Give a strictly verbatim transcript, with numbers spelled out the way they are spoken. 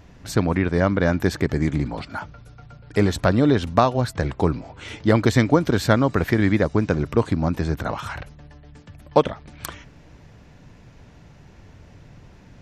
morir de hambre antes que pedir limosna. El español es vago hasta el colmo, y aunque se encuentre sano, prefiere vivir a cuenta del prójimo antes de trabajar. Otra.